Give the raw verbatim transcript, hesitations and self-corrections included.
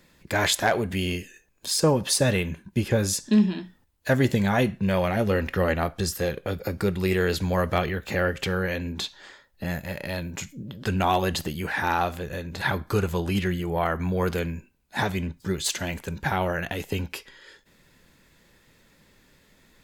Gosh, that would be so upsetting because mm-hmm. everything I know and I learned growing up is that a, a good leader is more about your character and, and and the knowledge that you have and how good of a leader you are more than having brute strength and power. And I think